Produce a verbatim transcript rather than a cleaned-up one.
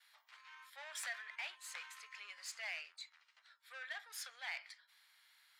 four seven eight six to clear the stage. For a level select,